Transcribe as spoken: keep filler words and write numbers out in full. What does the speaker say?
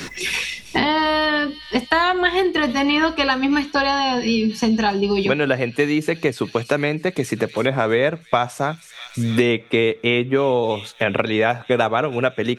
Eh, está más entretenido que la misma historia de Central, digo yo. Bueno, la gente dice que supuestamente que si te pones a ver pasa de que ellos en realidad grabaron una película